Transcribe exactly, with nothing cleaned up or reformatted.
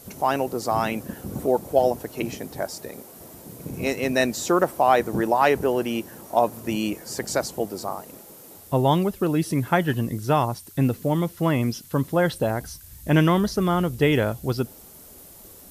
final design for qualification testing, and, and then certify the reliability of the successful design. Along with releasing hydrogen exhaust in the form of flames from flare stacks, an enormous amount of data was obtained